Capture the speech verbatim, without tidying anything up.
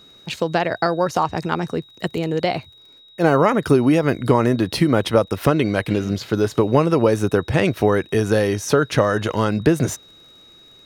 feel better, are worse off economically at the end of the day. And ironically, we haven't gone into too much about the funding mechanisms for this, but one of the ways that they're paying for it is a surcharge on business.